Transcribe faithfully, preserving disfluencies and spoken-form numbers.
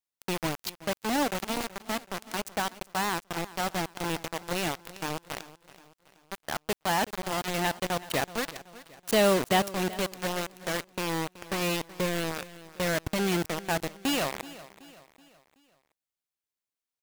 But no, when I'm in the center, I stop the class and I tell them I need to help Liam. Stop the class and tell them you have to help Shepard. So that's when kids really start to create their, their opinions of how to feel.